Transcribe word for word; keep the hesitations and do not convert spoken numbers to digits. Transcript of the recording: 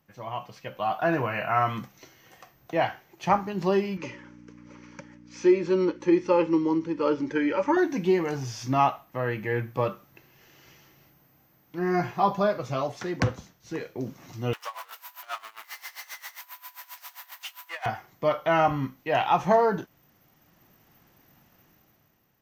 So I'll have to skip that. Anyway, um, yeah, Champions League season two thousand one two thousand two. I've heard the game is not very good, but uh, I'll play it myself. See, but see. Oh, no. Yeah, but um, yeah, I've heard